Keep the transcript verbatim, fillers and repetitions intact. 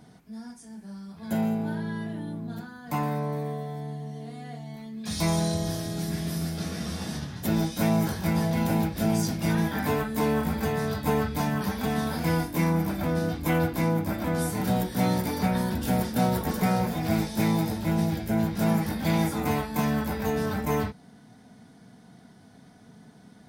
夏が終わる前に